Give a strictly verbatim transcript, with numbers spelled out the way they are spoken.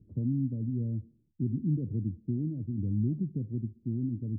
kommen, weil ihr eben in der Produktion, also in der Logik der Produktion und, glaube ich,